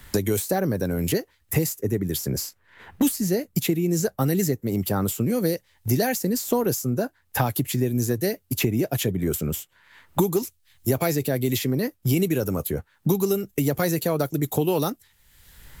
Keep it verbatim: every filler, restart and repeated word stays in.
göstermeden önce test edebilirsiniz. Bu size içeriğinizi analiz etme imkanı sunuyor ve dilerseniz sonrasında takipçilerinize de içeriği açabiliyorsunuz. Google, yapay zeka gelişimine yeni bir adım atıyor. Google'ın yapay zeka odaklı bir kolu olan